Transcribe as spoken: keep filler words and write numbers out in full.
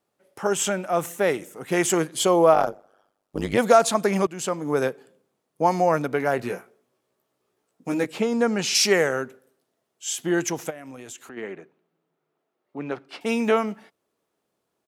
person of faith. Okay, so, so uh, when you give God something, he'll do something with it. One more in the big idea. When the kingdom is shared, spiritual family is created. When the kingdom